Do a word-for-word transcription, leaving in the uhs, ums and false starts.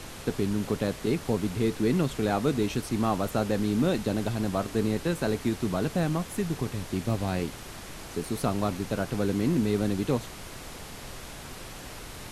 පෙන්නුම් කොට ඇත්තේ කොවිඩ් හේතුවෙන් ඕස්ට්‍රේලියාව දේශ සීමා වසා දැමීම ජනගහන වර්ධනයට සැලකිය යුතු බලපෑමක් සිදු කොට ඇති බවයි. සෙසු සංවර්ධිත රටවල මෙන් මේ වන විට